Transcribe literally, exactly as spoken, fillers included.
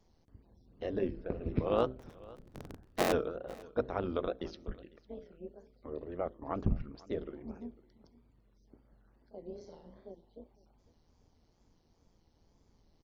Hello الرباط قطعة للرئيس بوركينا والرباط عندهم في المستير الرباط.